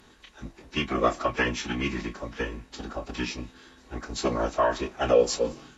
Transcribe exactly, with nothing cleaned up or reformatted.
People who have complained should immediately complain to the Competition and Consumer Authority, and also